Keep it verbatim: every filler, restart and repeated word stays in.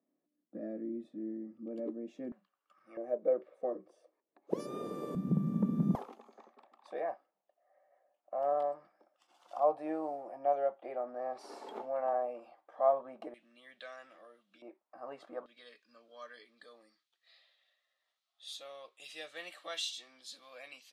batteries or whatever, it should, you know, have better performance. So yeah, um, I'll do another update on this when I probably get it near done, or be at least be able to get it in the water and going. So if you have any questions about anything,